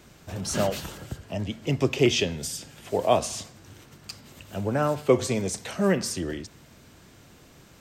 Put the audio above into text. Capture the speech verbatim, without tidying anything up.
himself and the implications for us. And we're now focusing in this current series